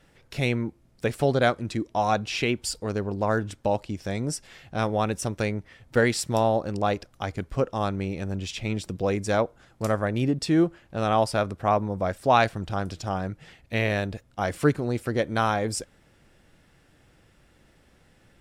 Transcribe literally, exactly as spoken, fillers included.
came, they folded out into odd shapes, or they were large, bulky things. I uh, wanted something very small and light I could put on me and then just change the blades out whenever I needed to. And then I also have the problem of I fly from time to time, and I frequently forget knives.